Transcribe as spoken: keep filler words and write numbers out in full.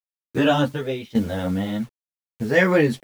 Good observation, though, man. Because everybody's